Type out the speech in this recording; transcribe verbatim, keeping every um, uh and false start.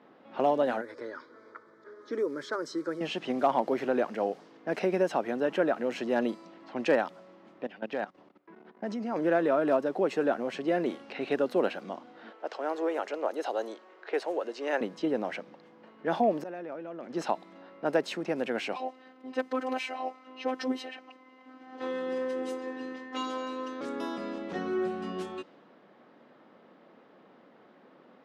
Hello， 大家好，我是 K K 呀。距离我们上期更新视频刚好过去了两周，那 K K 的草坪在这两周时间里从这样变成了这样。那今天我们就来聊一聊，在过去的两周时间里 ，K K 都做了什么。那同样作为养殖暖季草的你，可以从我的经验里借鉴到什么？然后我们再来聊一聊冷季草。那在秋天的这个时候，你在播种的时候需要注意些什么？